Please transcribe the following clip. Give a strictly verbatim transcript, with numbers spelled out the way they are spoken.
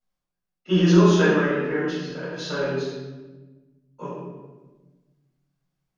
He has also made appearances in episodes of